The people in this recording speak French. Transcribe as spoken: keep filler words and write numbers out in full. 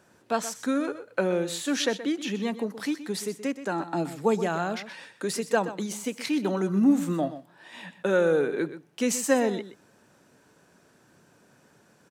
parce que euh, ce chapitre, j'ai bien compris que c'était un, un voyage, que c'est un, il s'écrit dans le mouvement. Euh, Kessel